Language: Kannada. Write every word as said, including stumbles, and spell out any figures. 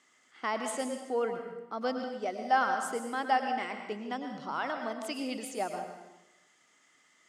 ಹ್ಯಾರಿಸನ್ ಫೋರ್ಡ್ ಅವಂದು ಎಲ್ಲಾ ಸಿನಿಮಾದಾಗಿನ ಆಕ್ಟಿಂಗ್ ನಂಗ್ ಭಾಳ ಮನ್ಸಿಗಿ ಹಿಡಸ್ಯಾವ.